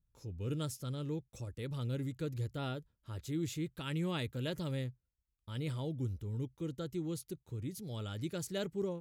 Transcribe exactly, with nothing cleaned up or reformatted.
खबर नासतना लोक खोटें भांगर विकत घेतात हाचेविशीं काणयो आयकल्यात हांवें, आनी हांव गुंतवणूक करतां ती वस्त खरीच मोलादीक आसल्यार पुरो.